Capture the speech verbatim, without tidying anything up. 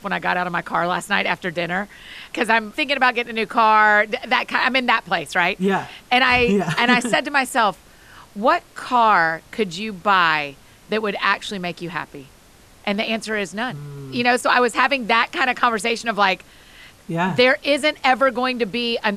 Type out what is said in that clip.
when I got out of my car last night after dinner, because I'm thinking about getting a new car. That kind, I'm in that place, right? Yeah. And I yeah. and I said to myself, what car could you buy that would actually make you happy? And the answer is none. Mm. You know, so I was having that kind of conversation of like, yeah. there isn't ever going to be a,